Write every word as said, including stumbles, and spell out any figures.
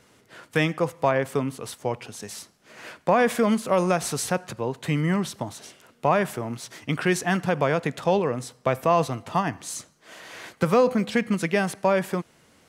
Think of biofilms as fortresses. Biofilms are less susceptible to immune responses. Biofilms increase antibiotic tolerance by one thousand times. Developing treatments against biofilms